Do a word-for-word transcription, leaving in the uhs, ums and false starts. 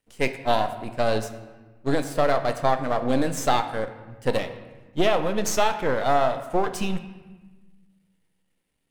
kick off because we're going to start out by talking about women's soccer today. Yeah, women's soccer, uh, fourteen